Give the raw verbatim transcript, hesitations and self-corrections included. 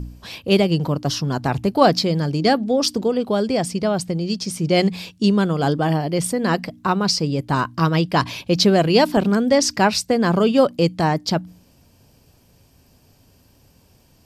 Eraginkortasuna tarteko atsedenaldira bost goleko aldea zirabazten iritsi ziren Imanol Albarezenak hamasei eta hamaika. Etxeberria, Fernandez, Karsten, Arroyo eta Txap